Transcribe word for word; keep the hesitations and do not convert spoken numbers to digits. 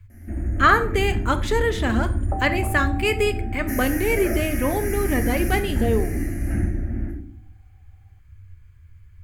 આમ તે અક્ષરશઃ અને સાંકેતિક એમ બંને રીતે રોમનું હૃદય બની ગયું.